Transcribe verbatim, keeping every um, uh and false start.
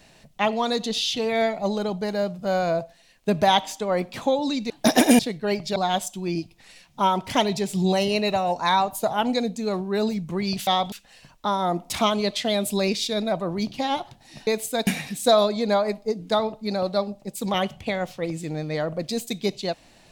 I want to just share a little bit of the, the backstory. Coley did such a great job last week, um, kind of just laying it all out. So I'm going to do a really brief um, Tanya translation of a recap. It's a, so, you know, it, it don't, you know, don't, it's my paraphrasing in there, but just to get you